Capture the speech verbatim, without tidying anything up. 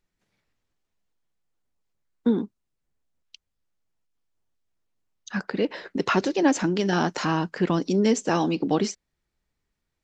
응. 아, 그래? 근데 바둑이나 장기나 다 그런 인내 싸움이고 머리